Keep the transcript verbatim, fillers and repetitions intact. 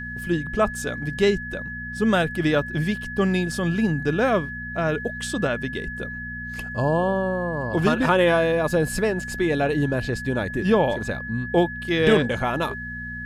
flygplatsen vid gaten så märker vi att Victor Nilsson Lindelöf är också där vid gaten. Oh, och vi han, be- han är alltså en svensk spelare i Manchester United, ja, ska vi säga. Mm. Och, eh, dunderstjärna.